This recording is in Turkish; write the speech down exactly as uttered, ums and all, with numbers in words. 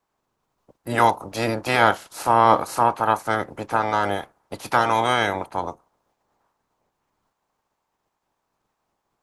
Yok, di- diğer sağ sağ tarafta bir tane hani iki tane oluyor ya yumurtalık.